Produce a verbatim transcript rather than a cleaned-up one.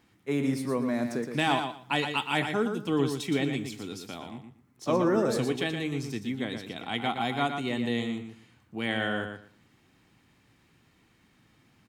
eighties romantic. Now, I, I, I heard that there was two endings for this film. So, oh, really? So which endings did you guys get? I got I got the ending where